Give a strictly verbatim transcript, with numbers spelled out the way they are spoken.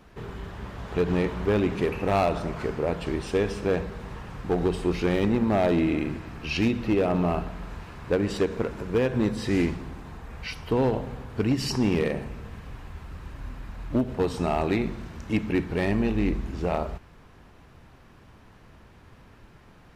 pred velike praznike, braćo i sestre, bogosluženjima i žitijama, da bi se vernici što prisnije upoznali i pripremili za